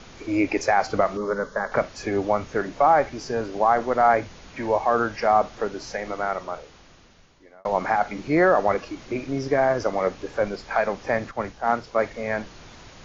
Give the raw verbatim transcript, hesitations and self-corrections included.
he gets asked about moving it back up to one thirty-five. He says, why would I do a harder job for the same amount of money? You know, I'm happy here. I want to keep beating these guys. I want to defend this title ten, twenty times if I can.